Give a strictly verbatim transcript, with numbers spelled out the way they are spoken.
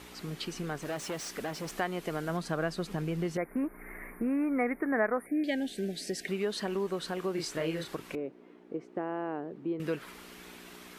Pues muchísimas gracias, gracias Tania, te mandamos abrazos también desde aquí. Y Negrito de la Rosy ya nos, nos escribió saludos, algo distraídos porque está viendo el